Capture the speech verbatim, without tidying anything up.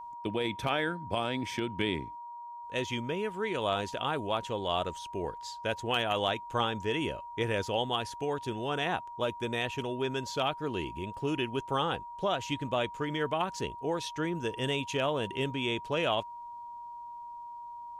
the way tire buying should be. As you may have realized, I watch a lot of sports. That's why I like Prime Video. It has all my sports in one app, like the National Women's Soccer League, included with Prime. Plus, you can buy Premier Boxing or stream the N H L and N B A playoffs